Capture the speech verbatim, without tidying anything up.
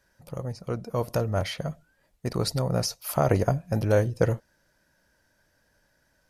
Province of Dalmatia, it was known as Faria and later